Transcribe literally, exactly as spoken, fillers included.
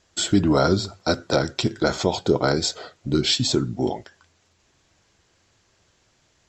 suédoises attaquent la forteresse de Chlisselbourg.